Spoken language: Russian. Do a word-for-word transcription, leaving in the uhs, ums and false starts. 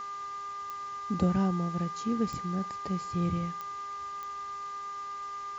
дорама врачи восемнадцатая серия